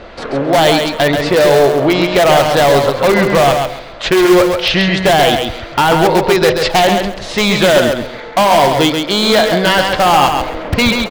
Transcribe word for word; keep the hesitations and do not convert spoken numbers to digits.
Wait until we get ourselves over to Tuesday and what will be the tenth season of the eNASCAR Peak